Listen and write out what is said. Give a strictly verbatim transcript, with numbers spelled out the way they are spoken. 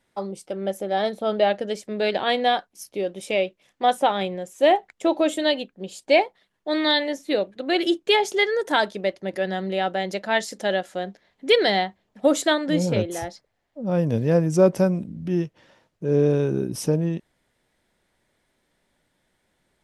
almıştım mesela. En son bir arkadaşım böyle ayna istiyordu, şey, masa aynası. Çok hoşuna gitmişti. Onun aynası yoktu. Böyle ihtiyaçlarını takip etmek önemli ya, bence karşı tarafın. Değil mi? Hoşlandığı Evet. şeyler. Aynen. Yani zaten bir e, seni